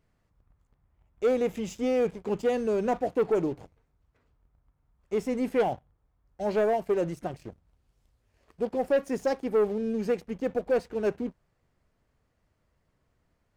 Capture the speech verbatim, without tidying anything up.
et les fichiers qui contiennent n'importe quoi d'autre. Et c'est différent. En Java, on fait la distinction. Donc en fait, c'est ça qui va nous expliquer pourquoi est-ce qu'on a tout